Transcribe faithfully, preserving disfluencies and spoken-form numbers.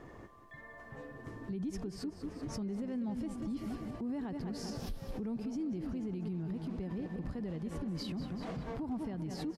Les disco-soupes sont des événements festifs, ouverts à tous, où l'on cuisine des fruits et légumes récupérés auprès de la distribution pour en faire des soupes